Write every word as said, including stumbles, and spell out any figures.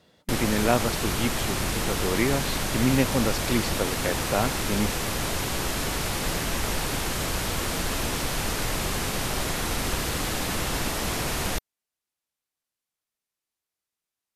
Με την Ελλάδα στο γύψο της δικτατορίας και μην έχοντας κλείσει τα δεκαεπτά, γεννήθηκε.